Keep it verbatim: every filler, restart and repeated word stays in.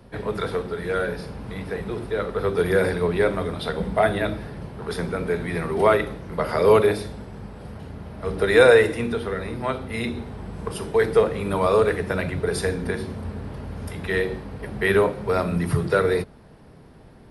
Otras autoridades, ministra de Industria, otras autoridades del gobierno que nos acompañan, representantes del B I D en Uruguay, embajadores, autoridades de distintos organismos y, por supuesto, innovadores que están aquí presentes y que espero puedan disfrutar de